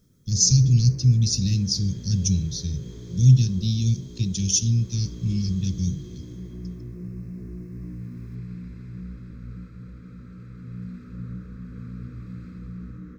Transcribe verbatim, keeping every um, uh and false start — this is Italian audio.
Passato un attimo di silenzio, aggiunse: «Voglia Dio che Giacinta non abbia paura».